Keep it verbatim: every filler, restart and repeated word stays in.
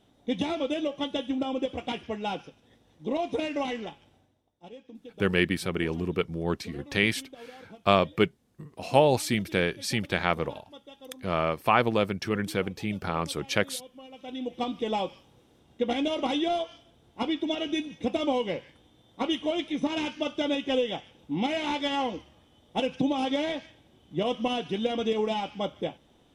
की ज्यामध्ये लोकांच्या जीवनामध्ये प्रकाश पडला असेल, ग्रोथ रेट वाढला. There may be somebody a little bit more to your taste, uh, but Hall seems to seems to have it all. Uh, five eleven, two hundred seventeen pounds, so checks. अभी तुम्हारे दिन खत्म हो गए, अभी कोई किसान आत्महत्या नहीं करेगा, मैं आ गया हूं. अरे तुम आ गए, यवतमाळ जिल्ह्यामध्ये एवढ्या आत्महत्या.